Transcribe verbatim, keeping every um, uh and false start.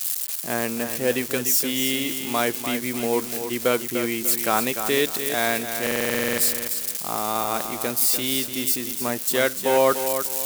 and here you can see my P V mode debug view is connected, and uh, you can see this is my chatbot.